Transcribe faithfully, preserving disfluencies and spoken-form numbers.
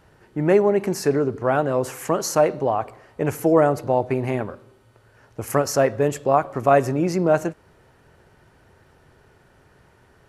You may want to consider the Brownells front sight block in a four ounce ball peen hammer. The front sight bench block provides an easy method